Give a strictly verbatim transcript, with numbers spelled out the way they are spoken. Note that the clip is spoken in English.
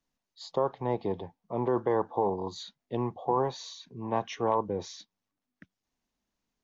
Stark naked, under bare poles, in porris naturalibus.